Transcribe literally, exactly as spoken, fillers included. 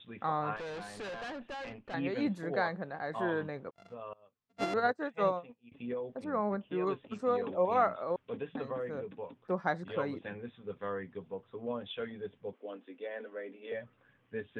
嗯，对，是，但是但感觉一直干可能还是那个，比如说他这种，他这种，比如说偶尔偶尔都还是可以的。